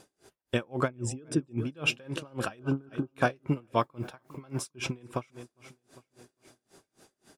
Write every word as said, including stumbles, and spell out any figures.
Er organisierte den Widerständlern Reisemöglichkeiten und war Kontaktmann zwischen den Verschworenen.